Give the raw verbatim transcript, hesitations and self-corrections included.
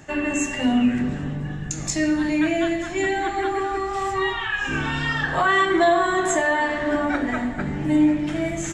I must come to leave you one more time. Let me kiss.